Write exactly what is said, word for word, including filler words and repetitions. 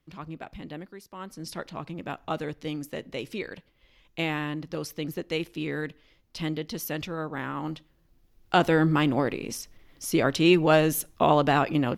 talking about pandemic response and start talking about other things that they feared. And those things that they feared tended to center around other minorities. C R T was all about, you know,